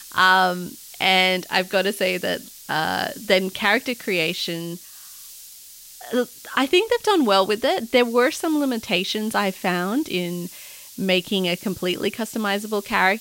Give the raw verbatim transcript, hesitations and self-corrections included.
Um, and I've got to say that uh, then character creation, I think they've done well with it. There were some limitations I found in making a completely customizable character.